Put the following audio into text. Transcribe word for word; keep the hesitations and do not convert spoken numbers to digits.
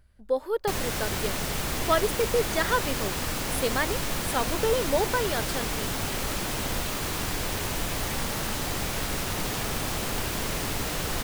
ବହୁତ କୃତଜ୍ଞ। ପରିସ୍ଥିତି ଯାହା ବି ହଉ, ସେମାନେ ସବୁବେଳେ ମୋ ପାଇଁ ଅଛନ୍ତି।